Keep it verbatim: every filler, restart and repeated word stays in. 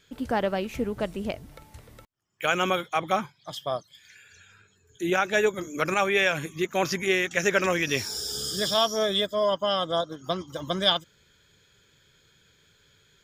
की कार्रवाई शुरू कर दी है। क्या नाम है आपका? अशफाक। यहाँ का जो घटना हुई है ये कौन सी कैसे घटना हुई है जी? ये साहब ये तो आप बंदे